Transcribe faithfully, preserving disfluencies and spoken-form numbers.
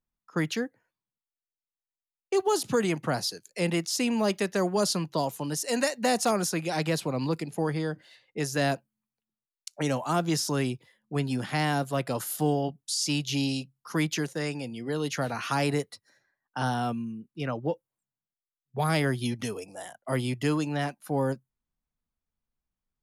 creature, it was pretty impressive. And it seemed like that there was some thoughtfulness. And that that's honestly, I guess, what I'm looking for here is that, you know, obviously when you have like a full C G creature thing and you really try to hide it, um, you know, what, why are you doing that? Are you doing that for